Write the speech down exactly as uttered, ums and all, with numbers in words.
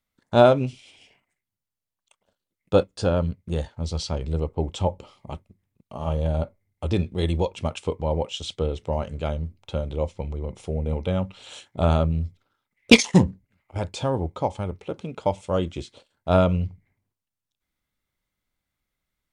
Um, but um, yeah, as I say, Liverpool top. I I uh, I didn't really watch much football. I watched the Spurs Brighton game, turned it off when we went four nil down. Um, I had a terrible cough. I had a flipping cough for ages. Um,